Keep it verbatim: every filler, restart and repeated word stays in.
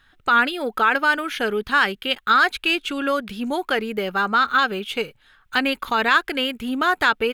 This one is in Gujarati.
પાણી ઉકાળવાનું શરૂ થાય કે આંચ કે ચૂલો ધીમો કરી દેવામાં આવે છે અને ખોરાકને ધીમા તાપે